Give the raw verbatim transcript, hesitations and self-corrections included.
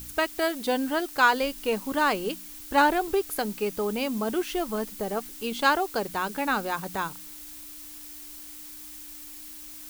Inspector general કાલે કૈહુરાએ પ્રારંભિક સંકેતોને મનુષ્યવધ તરફ ઇશારો કરતા ગણાવ્યા હતા.